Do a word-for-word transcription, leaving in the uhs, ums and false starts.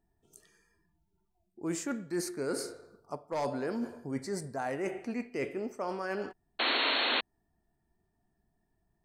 We should discuss a problem which is directly taken from an